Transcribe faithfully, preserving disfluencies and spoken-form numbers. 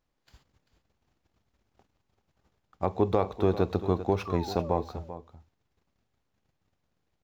а куда кто это такой кошка и собака